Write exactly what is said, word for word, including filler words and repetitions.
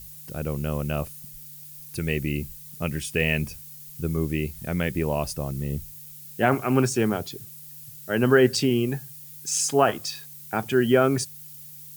I don't know enough to maybe understand the movie. I might be lost on me. Yeah, I'm, I'm going to say I'm out too. All right, number eighteen, Slight. After Young